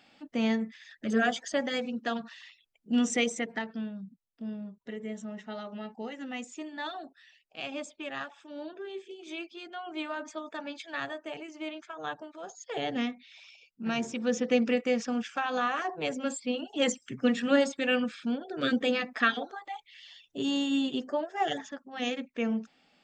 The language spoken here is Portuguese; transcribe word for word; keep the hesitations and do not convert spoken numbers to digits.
Entendo. Mas eu acho que você deve, então, não sei se você está com, com pretensão de falar alguma coisa, mas se não, é respirar fundo e fingir que não viu absolutamente nada até eles virem falar com você, né? Mas se você tem pretensão de falar, mesmo assim, respi- continua respirando fundo, mantenha calma, né? E, e conversa com ele, pergunta.